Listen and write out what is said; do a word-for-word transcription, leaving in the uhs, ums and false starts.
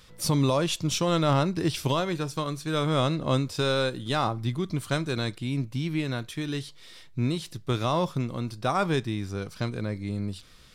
zum Leuchten schon in der Hand. Ich freue mich, dass wir uns wieder hören und äh, ja, die guten Fremdenergien, die wir natürlich nicht brauchen und da wir diese Fremdenergien nicht